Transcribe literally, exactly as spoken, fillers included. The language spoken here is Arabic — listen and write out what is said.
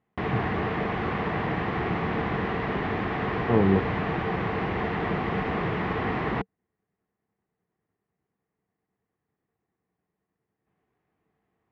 اه والله.